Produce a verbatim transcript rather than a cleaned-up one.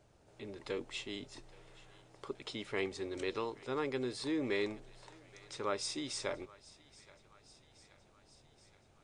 in the dope sheet, put the keyframes in the middle, then I'm going to zoom in till I see seven.